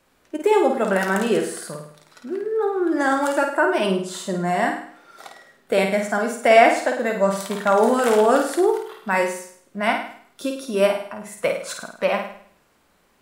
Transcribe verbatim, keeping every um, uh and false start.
E tem algum problema nisso? Não, não exatamente, né? Tem a questão estética, que o negócio fica horroroso, mas, né? O que que é a estética? Pé